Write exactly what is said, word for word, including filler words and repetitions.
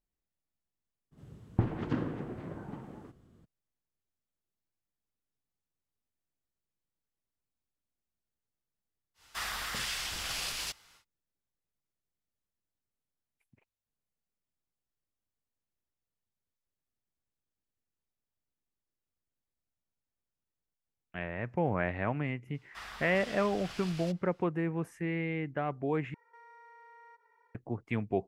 É, pô, é realmente. É, é um filme bom pra poder você dar boas, curtir um pouco.